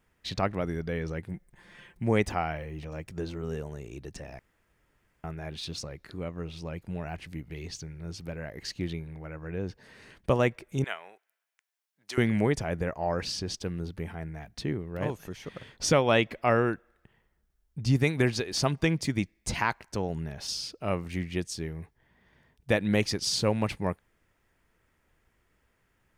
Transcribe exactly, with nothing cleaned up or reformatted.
she talked about the other day is like Muay Thai. You're like, there's really only eight attacks. On that, it's just like whoever's like more attribute based and is better at executing whatever it is. But like, you know, doing Muay Thai, there are systems behind that too, right? Oh, for sure. So like, are do you think there's something to the tactileness of jiu-jitsu that makes it so much more